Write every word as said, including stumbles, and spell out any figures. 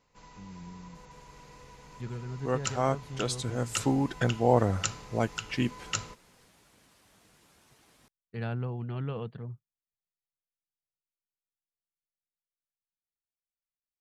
Work hard just to have food and water, like the sheep. Era lo uno o lo otro.